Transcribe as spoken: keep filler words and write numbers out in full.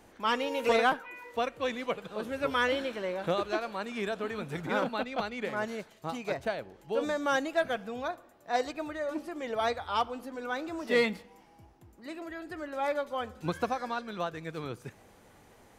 मानी निकलेगा, फर्क कोई नहीं पड़ता उसमें से, मानी निकलेगा। अब ज़रा मानी की हीरा थोड़ी बन सकती है, मानी मानी रहेगा। मानी ठीक है, अच्छा है वो, तो मैं मानी का कर दूंगा, लेकिन मुझे उनसे मिलवाएगा, आप उनसे मिलवाएंगे मुझे? चेंज, लेकिन मुझे उनसे मिलवाएगा कौन? मुस्तफ़ा कमाल मिलवा देंगे तुम्हें उससे।